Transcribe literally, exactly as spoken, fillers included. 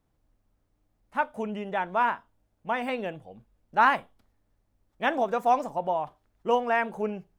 ถ้าคุณยืนยันว่าไม่ให้เงินผมได้งั้นผมจะฟ้องสคบโรงแรมคุณ